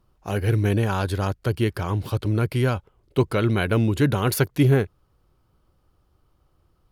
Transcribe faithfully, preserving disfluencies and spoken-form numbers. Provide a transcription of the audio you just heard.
اگر میں نے آج رات تک یہ کام ختم نہ کیا تو کل میڈم مجھے ڈانٹ سکتی ہیں۔